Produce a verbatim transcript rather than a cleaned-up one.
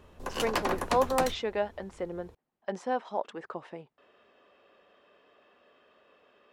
Sprinkle with pulverized sugar and cinnamon and serve hot with coffee.